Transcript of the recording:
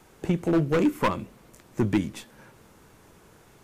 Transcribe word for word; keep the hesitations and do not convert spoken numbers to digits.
people away from the beach.